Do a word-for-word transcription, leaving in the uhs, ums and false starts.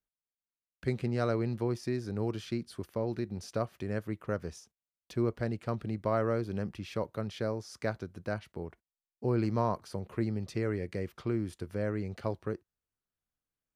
Pink and yellow invoices and order sheets were folded and stuffed in every crevice. Two a penny company biros and empty shotgun shells scattered the dashboard. Oily marks on cream interior gave clues to varying culprits.